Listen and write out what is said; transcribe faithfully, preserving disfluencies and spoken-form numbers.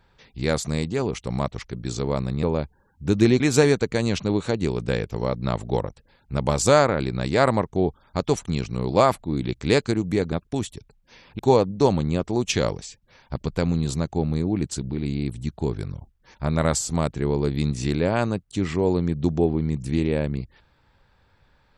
Ясное дело, что матушка без Ивана не была. Да далеко Елизавета, конечно, выходила до этого одна в город. На базар или на ярмарку, а то в книжную лавку или к лекарю бега отпустит. Легко от дома не отлучалась, а потому незнакомые улицы были ей в диковину. Она рассматривала вензеля над тяжелыми дубовыми дверями,